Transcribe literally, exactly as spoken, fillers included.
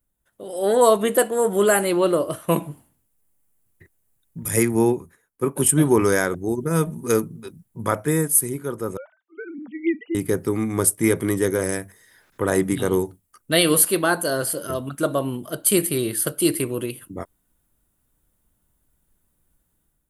वो अभी तक वो भूला नहीं, बोलो। भाई वो, पर कुछ भी बोलो यार, वो ना अ, बातें सही करता था। ठीक है, तुम मस्ती अपनी जगह है, पढ़ाई भी हम्म। करो। नहीं, उसकी बात अ, स- अ, मतलब हम अच्छी थी, सच्ची थी पूरी।